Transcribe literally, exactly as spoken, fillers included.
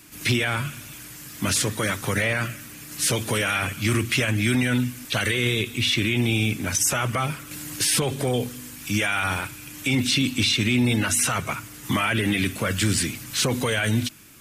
pia masoko ya Korea, soko ya European Union tarehe ishirini na saba, soko ya nchi ishirini na saba mahali nilikuwa juzi, soko ya nchi